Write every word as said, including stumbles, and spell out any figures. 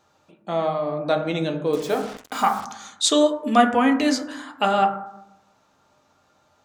దాని మీనింగ్ అనుకోవచ్చా? So my point is